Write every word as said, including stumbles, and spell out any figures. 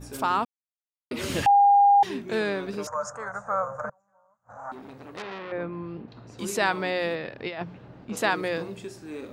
far. øh, hvis jeg skal skrive det på. Øhm, især med, ja, især med